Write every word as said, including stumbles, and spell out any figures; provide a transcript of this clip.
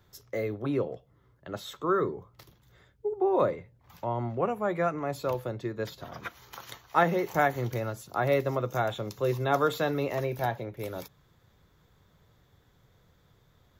a wheel, and a screw. Oh boy. Um, what have I gotten myself into this time? I hate packing peanuts. I hate them with a passion. Please never send me any packing peanuts.